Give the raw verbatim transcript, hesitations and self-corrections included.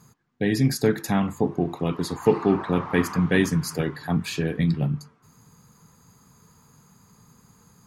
Basingstoke Town Football Club is a football club based in Basingstoke, Hampshire, England.